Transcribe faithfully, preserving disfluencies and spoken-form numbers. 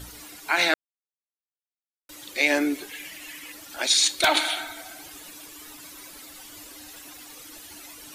I have, and I stuff